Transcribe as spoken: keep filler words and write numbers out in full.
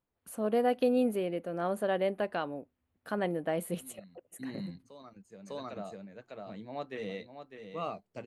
それだけ人数いると、なおさらレンタカーもかなりの台数必要ですからね。そうなんですよね。そうなんですよね。だから、まあ、今までは誰